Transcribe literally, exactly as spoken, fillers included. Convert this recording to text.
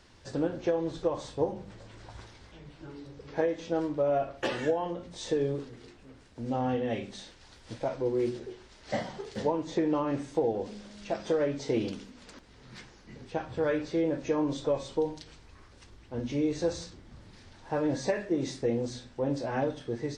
Testament, John's Gospel, page number one two nine eight. In fact, we'll read one two nine four, chapter eighteen. Chapter eighteen of John's Gospel. And Jesus, having said these things, went out with his